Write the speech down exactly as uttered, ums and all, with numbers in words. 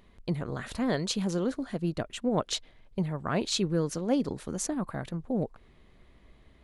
In her left hand she has a little heavy Dutch watch. In her right she wields a ladle for the sauerkraut and pork.